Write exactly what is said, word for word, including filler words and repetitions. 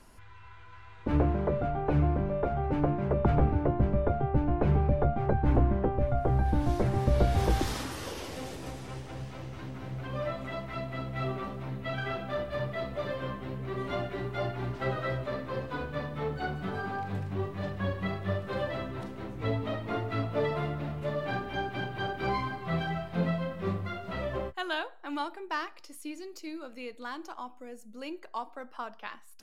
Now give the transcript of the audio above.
Hello, and welcome back to Season two of the Atlanta Opera's Blink Opera podcast.